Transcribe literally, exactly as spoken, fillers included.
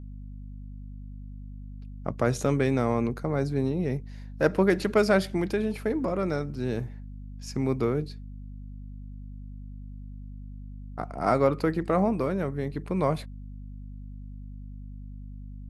Rapaz, também não, eu nunca mais vi ninguém. É porque, tipo assim, acho que muita gente foi embora, né? De... Se mudou. de- A- Agora eu tô aqui pra Rondônia, eu vim aqui pro norte.